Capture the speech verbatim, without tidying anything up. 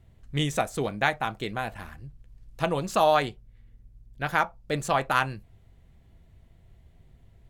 มีสัดส่วนได้ตามเกณฑ์มาตรฐานถนนซอยนะครับเป็นซอยตัน